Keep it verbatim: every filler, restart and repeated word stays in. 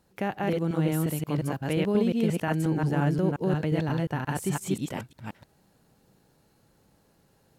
devono essere consapevoli che stanno usando o pedalata assistita.